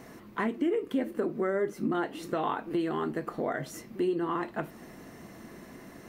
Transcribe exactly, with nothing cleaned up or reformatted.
I didn't give the words much thought beyond the chorus. Be not afraid.